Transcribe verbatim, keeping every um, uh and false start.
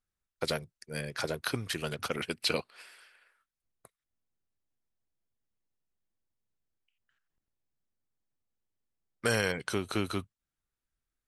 가장 네, 가장 큰 빌런 역할을 했죠. 네, 그 그 그